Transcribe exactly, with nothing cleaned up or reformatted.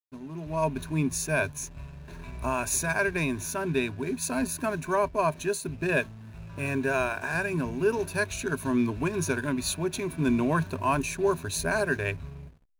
A little while between sets. Uh, Saturday and Sunday, wave size is going to drop off just a bit, and uh, adding a little texture from the winds that are going to be switching from the north to onshore for Saturday.